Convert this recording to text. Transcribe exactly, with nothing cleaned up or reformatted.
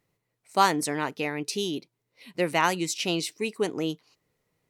Funds are not guaranteed. Their values change frequently,